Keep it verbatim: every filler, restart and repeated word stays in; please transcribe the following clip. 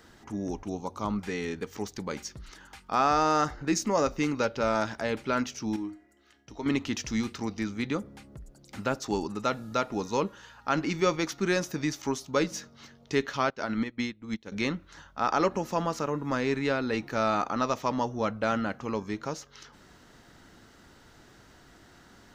to to overcome the the frost bites. Uh there's no other thing that uh, I planned to to communicate to you through this video. That's what that that was all. And if you have experienced these frost bites, take heart and maybe do it again. Uh, a lot of farmers around my area, like uh, another farmer who had done uh, twelve acres,